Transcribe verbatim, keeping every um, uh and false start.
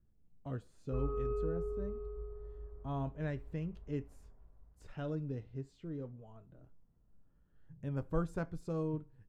are so interesting. Um, and I think it's telling the history of Wanda. In the first episode,